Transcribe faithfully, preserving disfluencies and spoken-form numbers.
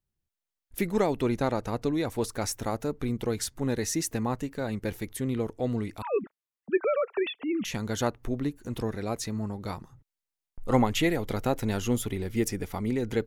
Figura autoritară a tatălui a fost castrată printr-o expunere sistematică a imperfecțiunilor omului declarat creștin și angajat public într-o relație monogamă. Romancierii au tratat neajunsurile vieții de familie drept